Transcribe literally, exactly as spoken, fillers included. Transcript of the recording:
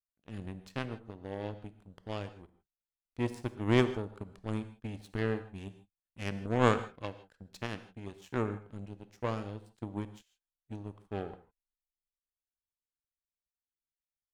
and intent of the law be complied with, disagreeable complaint be spared me, and more of content be assured under the trials to which you look forward.